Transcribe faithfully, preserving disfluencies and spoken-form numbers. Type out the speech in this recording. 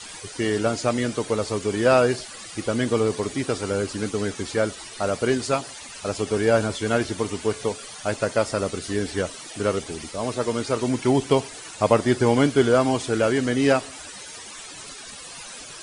este lanzamiento con las autoridades y también con los deportistas. El agradecimiento muy especial a la prensa, a las autoridades nacionales y por supuesto a esta casa, a la Presidencia de la República. Vamos a comenzar con mucho gusto a partir de este momento y le damos la bienvenida